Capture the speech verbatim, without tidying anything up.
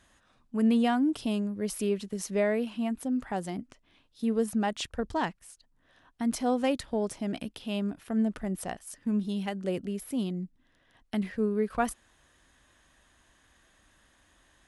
When the young king received this very handsome present, he was much perplexed, until they told him it came from the princess whom he had lately seen, and who requested